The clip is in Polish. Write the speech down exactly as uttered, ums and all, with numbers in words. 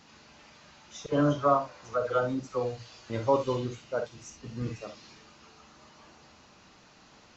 Księża za granicą nie chodzą już w takich spódnicach.